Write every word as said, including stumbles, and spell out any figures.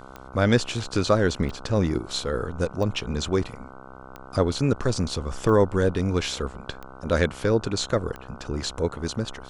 My mistress desires me to tell you, sir, that luncheon is waiting. I was in the presence of a thoroughbred English servant, and I had failed to discover it until he spoke of his mistress.